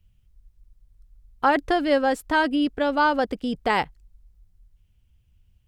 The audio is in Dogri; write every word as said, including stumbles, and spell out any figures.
अर्थव्यवस्था गी प्रभावत कीता ऐ।